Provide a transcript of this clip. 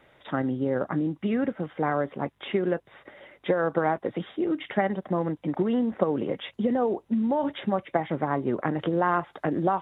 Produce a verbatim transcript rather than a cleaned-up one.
time of year. I mean, beautiful flowers like tulips, gerbera. There's a huge trend at the moment in green foliage. You know, much, much better value, and it'll last a lot